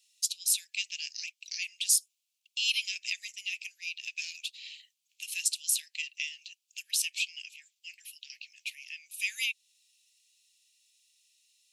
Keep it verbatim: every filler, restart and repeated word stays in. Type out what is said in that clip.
festival circuit that I, I, I'm just eating up everything I can read about the festival circuit and the reception of your wonderful documentary. I'm very